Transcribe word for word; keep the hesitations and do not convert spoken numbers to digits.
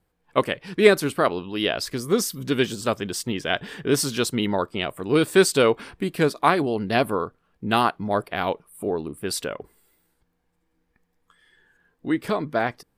Okay, the answer is probably yes, because this division is nothing to sneeze at. This is just me marking out for Lufisto, because I will never not mark out for Lufisto. We come back to